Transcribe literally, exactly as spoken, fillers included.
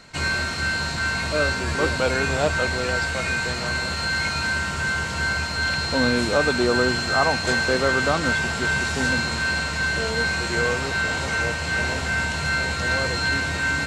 Look better than that ugly ass fucking thing on there. Well, the other deal is, I don't think they've ever done this with just the steam engine. Yeah, this video of it.